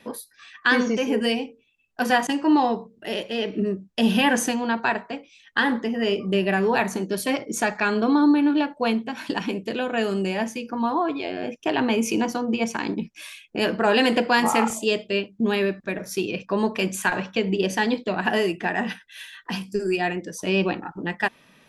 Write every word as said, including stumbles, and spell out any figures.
antes sí, sí, sí. de, o sea, hacen como, eh, eh, ejercen una parte antes de, de graduarse. Entonces, sacando más o menos la cuenta, la gente lo redondea así como, oye, es que la medicina son diez años. Eh, probablemente puedan ser Wow. siete nueve, pero sí, es como que sabes que diez años te vas a dedicar a, a estudiar. Entonces, bueno, es una carrera.